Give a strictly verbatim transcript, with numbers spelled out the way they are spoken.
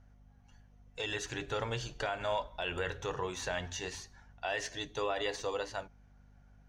El escritor mexicano Alberto Ruy Sánchez ha escrito varias obras ambientadas en México.